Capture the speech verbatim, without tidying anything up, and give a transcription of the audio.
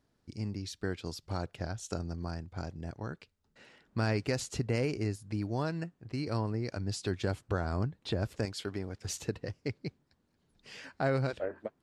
Indie Spirituals podcast on the MindPod Network. My guest today is the one, the only, a Mister Jeff Brown. Jeff, thanks for being with us today. I would,